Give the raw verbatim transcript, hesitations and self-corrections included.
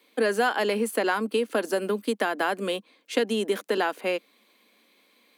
رضا علیہ السلام کے فرزندوں کی تعداد میں شدید اختلاف ہے۔